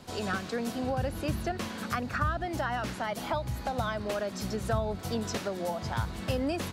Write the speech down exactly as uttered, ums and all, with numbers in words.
in our drinking water system, and carbon dioxide helps the lime water to dissolve into the water. In this